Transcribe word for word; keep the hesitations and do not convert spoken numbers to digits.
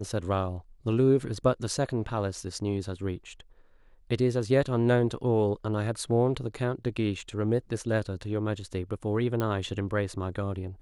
said Raoul. "The Louvre is but the second palace this news has reached. It is as yet unknown to all, and I had sworn to the Count de Guiche to remit this letter to your Majesty before even I should embrace my guardian.